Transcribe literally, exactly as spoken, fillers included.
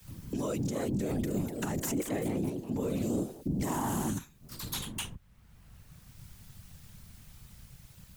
Mo jẹ dodo àti ẹyin, mo yó dáa.